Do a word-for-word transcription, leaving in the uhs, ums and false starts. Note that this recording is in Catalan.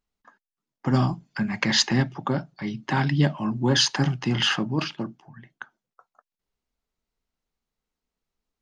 Però, en aquesta època, a Itàlia el western té els favors del públic.